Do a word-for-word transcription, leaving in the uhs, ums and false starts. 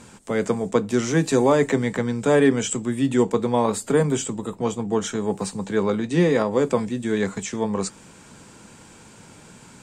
Поэтому поддержите лайками, комментариями, чтобы видео поднималось в тренды, чтобы как можно больше его посмотрело людей. А в этом видео я хочу вам рассказать.